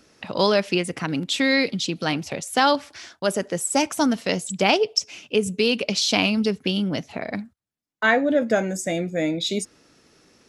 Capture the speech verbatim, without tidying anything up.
all her fears are coming true and she blames herself. Was it the sex on the first date? Is Big ashamed of being with her? I would have done the same thing. She's